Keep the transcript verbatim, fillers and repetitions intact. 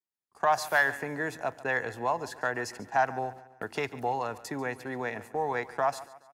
Crossfire fingers up there as well. This card is compatible or capable of two-way, three-way, and four-way cross